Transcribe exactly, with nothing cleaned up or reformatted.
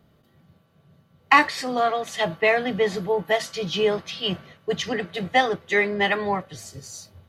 Axolotls have barely visible vestigial teeth which would have developed during metamorphosis.